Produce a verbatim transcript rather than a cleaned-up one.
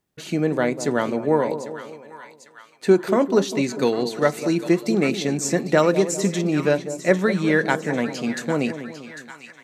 human rights around the world. To accomplish these goals, roughly fifty nations sent delegates to Geneva every year after nineteen twenty.